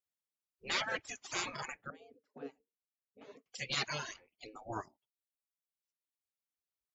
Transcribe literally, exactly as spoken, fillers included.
never to come on a grand twin, not to add on in the world.